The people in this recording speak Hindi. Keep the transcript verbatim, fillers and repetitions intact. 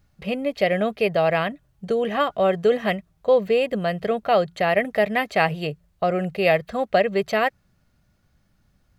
भिन्न चरणों के दौरान दूल्हा और दुल्हन को वेद मंत्रों का उच्चारण करना चाहिए और उनके अर्थों पर विचार